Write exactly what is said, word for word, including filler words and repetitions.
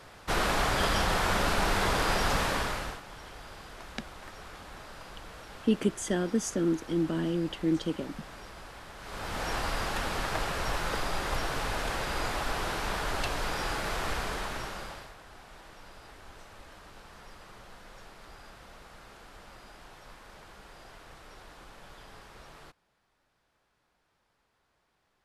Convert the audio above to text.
He could sell the stones and buy a return ticket.